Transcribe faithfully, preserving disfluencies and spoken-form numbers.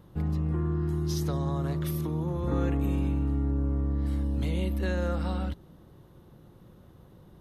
Staan ek voor U met 'n hart